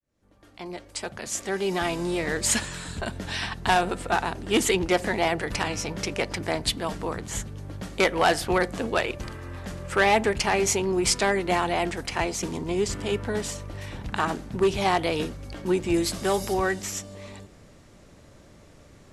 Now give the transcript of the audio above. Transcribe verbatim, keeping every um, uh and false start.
And it took us thirty-nine years of uh, using different advertising to get to bench billboards. It was worth the wait. For advertising, we started out advertising in newspapers. Um, we had a, we've used billboards.